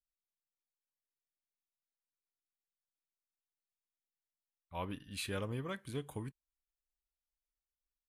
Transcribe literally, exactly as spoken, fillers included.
Abi işe yaramayı bırak, bize Covid